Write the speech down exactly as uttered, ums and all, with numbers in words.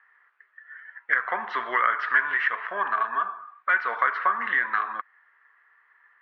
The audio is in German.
Er kommt sowohl als männlicher Vorname als auch als Familienname.